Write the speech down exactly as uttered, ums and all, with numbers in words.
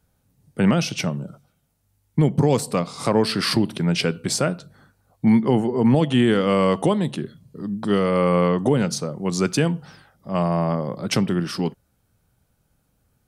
Понимаешь, о чем я? Ну, просто хорошие шутки начать писать. Многие э, комики г- гонятся вот за тем, э, о чем ты говоришь, вот